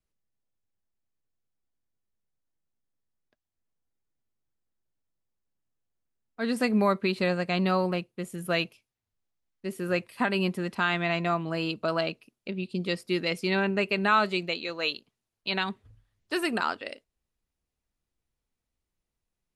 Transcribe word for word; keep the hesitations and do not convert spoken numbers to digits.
Or just like more appreciative. Like I know like this is like this is like cutting into the time and I know I'm late, but like if you can just do this, you know, and like acknowledging that you're late, you know? Just acknowledge it.